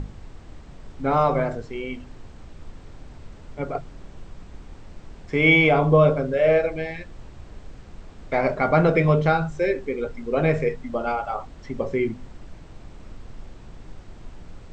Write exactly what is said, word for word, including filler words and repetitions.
No, que asesino. Epa. Sí, aún puedo defenderme. Ca- Capaz no tengo chance, pero los tiburones es tipo, nada, no, es imposible.